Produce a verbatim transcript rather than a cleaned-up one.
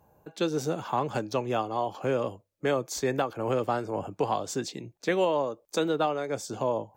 就是好像很重要，然后会有没有实验到可能会有发生什么很不好的事情，结果真的到那个时候